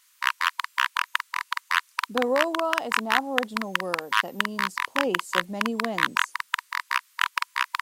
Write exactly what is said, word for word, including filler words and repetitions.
Berowra is an Aboriginal word that means "place of many winds".